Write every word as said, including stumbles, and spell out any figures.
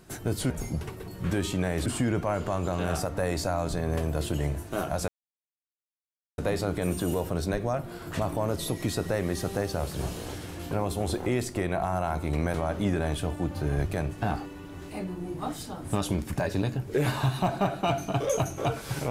Dat soort, de Chinezen. Zure panggang en satésaus en, en dat soort dingen. Ja. Satésaus ken je natuurlijk wel van de snackbar, maar gewoon het stokje saté met satésaus erin. En dat was onze eerste keer in aanraking met waar iedereen zo goed uh, kent. Ja. En hoe was dat? Dat was een partijtje lekker. Ja.